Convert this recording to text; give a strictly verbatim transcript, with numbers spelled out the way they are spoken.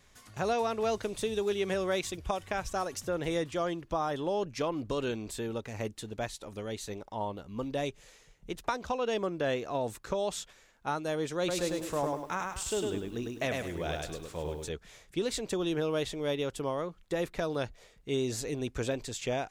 Hello and welcome to the William Hill Racing Podcast. Alex Dunn here, joined by Lord John Budden to look ahead to the best of the racing on Monday. It's Bank Holiday Monday, of course, and there is racing, racing from, from absolutely everywhere, everywhere to look forward to. If you listen to William Hill Racing Radio tomorrow, Dave Kellner is in the presenter's chair.